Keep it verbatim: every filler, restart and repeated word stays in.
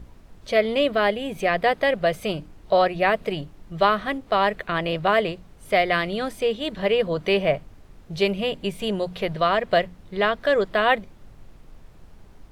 चलने वाली ज़्यादातर बसें और यात्री वाहन पार्क आने वाले सैलानियों से ही भरे होते हैं, जिन्हें इसी मुख्य द्वार पर लाकर उतार